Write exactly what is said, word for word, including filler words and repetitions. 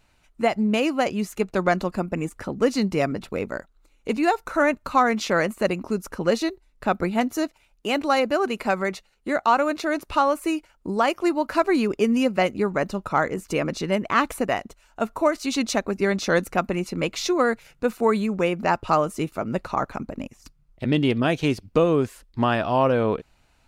that may let you skip the rental company's collision damage waiver. If you have current car insurance that includes collision, comprehensive, and liability coverage, your auto insurance policy likely will cover you in the event your rental car is damaged in an accident. Of course, you should check with your insurance company to make sure before you waive that policy from the car companies. And Mindy, in my case, both my auto